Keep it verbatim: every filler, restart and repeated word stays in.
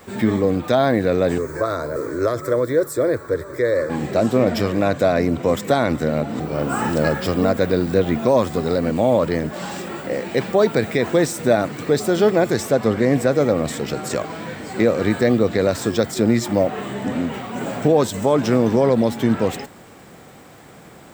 più lontani dall'area urbana. L'altra motivazione è perché intanto è una giornata importante, una, una giornata del, del ricordo, delle memorie, e, e poi perché questa, questa giornata è stata organizzata da un'associazione. Io ritengo che l'associazionismo può svolgere un ruolo molto importante.